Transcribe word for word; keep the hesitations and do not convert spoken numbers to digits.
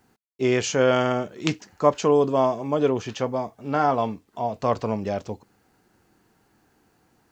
És uh, itt kapcsolódva Magyarósi Csaba, nálam a tartalomgyártók